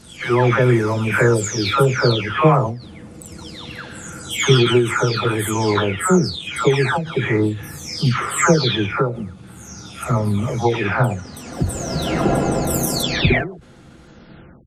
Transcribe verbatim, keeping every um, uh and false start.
Likely on the first is first of the trial, to reduce circulating all the way through. So we have to be incredibly certain um, of what we have.